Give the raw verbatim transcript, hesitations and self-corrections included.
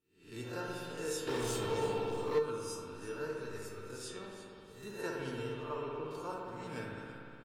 Les tarifications seront, comme l'ensemble des règles d'exploitation, déterminées par le contrat lui-même.